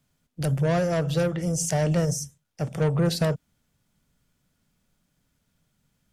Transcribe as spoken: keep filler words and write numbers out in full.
The boy observed in silence the progress of